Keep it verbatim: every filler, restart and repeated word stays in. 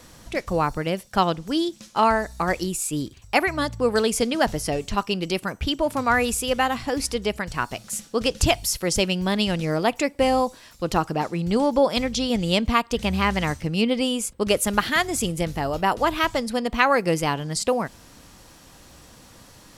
cooperative called We Are R E C. Every month, we'll release a new episode talking to different people from R E C about a host of different topics. We'll get tips for saving money on your electric bill. We'll talk about renewable energy and the impact it can have in our communities. We'll get some behind-the-scenes info about what happens when the power goes out in a storm.